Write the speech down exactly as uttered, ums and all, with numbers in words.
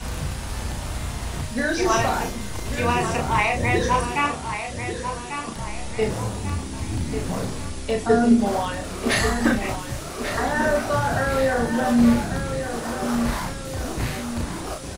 Here's your spot. Do you want us to play it, Francesca? If, if, if the um, people want it. I had a thought earlier when